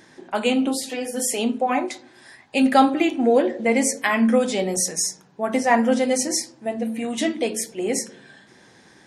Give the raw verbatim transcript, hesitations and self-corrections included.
Again, to stress the same point, in complete mole there is androgenesis. What is androgenesis? When the fusion takes place,